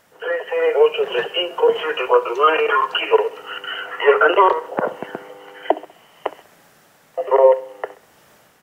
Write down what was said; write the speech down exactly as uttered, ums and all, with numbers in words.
trece ocho tres cinco siete cuatro nueve kilo. Y el cantón